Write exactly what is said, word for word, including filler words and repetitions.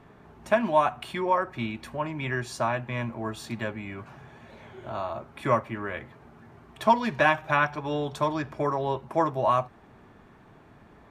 ten watt Q R P twenty meter sideband or C W uh, Q R P rig. Totally backpackable, totally portable, portable op.